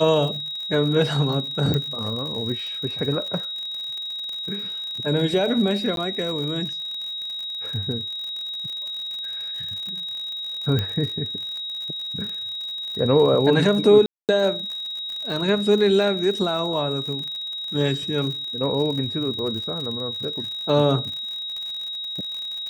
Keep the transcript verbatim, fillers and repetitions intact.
اه كملها معطر. اه ومش مش حاجه لا. انا مش عارف ماشيه معاك اوي، ماشي. يعني هو هو انا خايف جديد تقول لاعب، انا خايف تقول اللاعب يطلع هو على طول. ماشي يلا. يعني هو هو جنسيته ايطالي صح لما انا قلت لك؟ اه